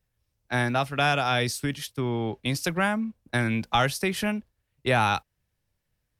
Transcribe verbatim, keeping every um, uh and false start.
And after that, I switched to Instagram and ArtStation. Yeah,